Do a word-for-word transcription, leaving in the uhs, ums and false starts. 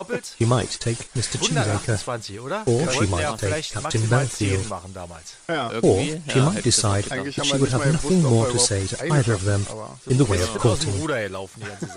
She might take Mister Cheeseacre, or she might take Captain Belfield, or she might decide that she would have nothing more to say to either of them in the way of courting.